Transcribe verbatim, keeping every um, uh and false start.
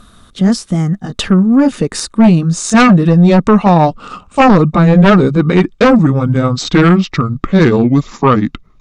Just then a terrific scream sounded in the upper hall, followed by another that made everyone downstairs turn pale with fright.